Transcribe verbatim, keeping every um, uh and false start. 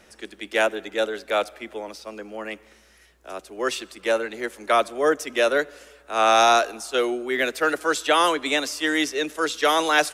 It's good to be gathered together as God's people on a Sunday morning uh, to worship together and to hear from God's word together. Uh, and so we're going to turn to First John. We began a series in First John last